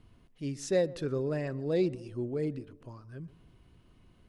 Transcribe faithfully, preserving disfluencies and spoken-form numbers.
He said to the landlady who waited upon him,